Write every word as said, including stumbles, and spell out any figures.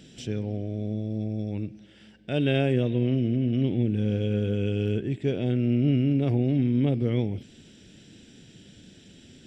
يبصرون ألا يظن أولئك أنهم مبعوثون